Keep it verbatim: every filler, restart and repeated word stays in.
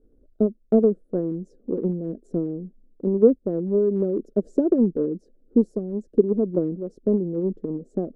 of other friends were in that song, and with them were notes of southern birds whose songs Kitty had learned while spending the winter in the South.